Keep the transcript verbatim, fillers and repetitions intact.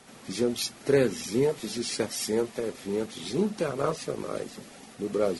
Fizemos trezentos e sessenta eventos internacionais no Brasil.